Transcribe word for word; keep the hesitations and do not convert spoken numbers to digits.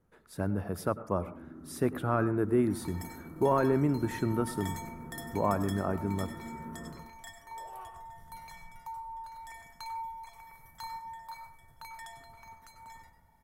Sende hesap var, sekr halinde değilsin, bu alemin dışındasın, bu alemi aydınlat.